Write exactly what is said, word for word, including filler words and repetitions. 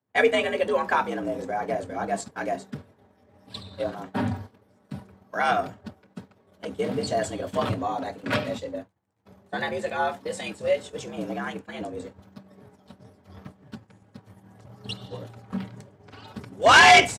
Everything a nigga do, I'm copying them niggas, bro. I guess, bro. I guess, I guess. Hell no. Bro. Hey, get a bitch ass nigga a fucking ball back and you get that shit, bro. Turn that music off. This ain't Twitch. What you mean, nigga? I ain't playing no music. What?